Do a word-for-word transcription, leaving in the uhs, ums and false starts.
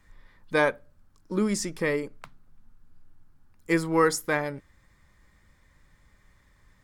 that Louis C K is worse than